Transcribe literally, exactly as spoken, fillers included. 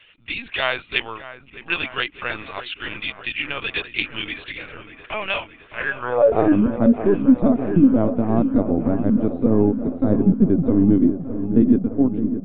these guys, they were really great friends off screen. Did, did you know they did eight movies together? Oh, no. I didn't realize. Um, I'm sure we talked about The Odd Couple, but I'm just so excited that they did so many movies. They did The Fortune.